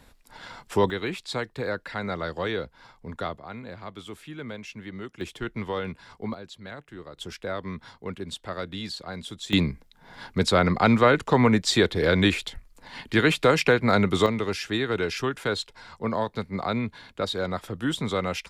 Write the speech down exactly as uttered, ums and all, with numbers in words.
Vor Gericht zeigte er keinerlei Reue und gab an, er habe so viele Menschen wie möglich töten wollen, um als Märtyrer zu sterben und ins Paradies einzuziehen. Mit seinem Anwalt kommunizierte er nicht. Die Richter stellten eine besondere Schwere der Schuld fest und ordneten an, dass er nach Verbüßen seiner Strafe